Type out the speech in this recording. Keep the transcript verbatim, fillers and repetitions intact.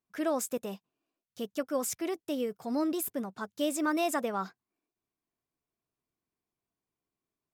苦労してて、結局押し狂っていうコモンリスプのパッケージマネージャでは、